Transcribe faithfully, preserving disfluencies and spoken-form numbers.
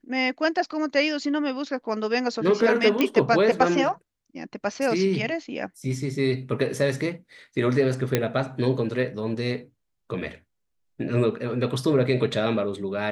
¿Me cuentas cómo te ha ido? Si no me buscas cuando vengas No, claro, te oficialmente y te, busco, pa- te pues, vamos. paseo. Ya te paseo si Sí, quieres y ya. sí, sí, sí. Porque, ¿sabes qué? Si la última vez que fui a La Paz no encontré dónde comer. No, no, eh, me acostumbro aquí en Cochabamba a los lugares.